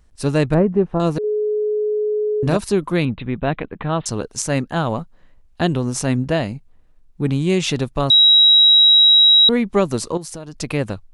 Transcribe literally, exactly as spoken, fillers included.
So they bade their father, and after agreeing to be back at the castle at the same hour, and on the same day, when a year should have passed, three brothers all started together.